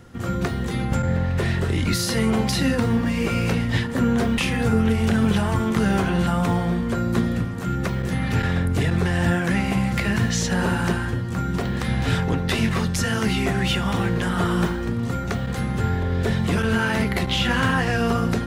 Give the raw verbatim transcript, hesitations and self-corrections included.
You sing to me, and I'm truly no longer alone. Yeah, Mary Cassatt, when people tell you you're not, you're like a child.